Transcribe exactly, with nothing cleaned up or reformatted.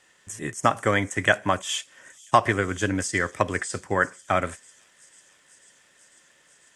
It's not going to get much popular legitimacy or public support out of